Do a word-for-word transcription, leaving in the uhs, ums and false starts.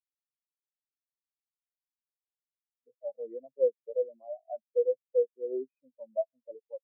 Desarrolló una productora llamada Alter Space Productions con base en California.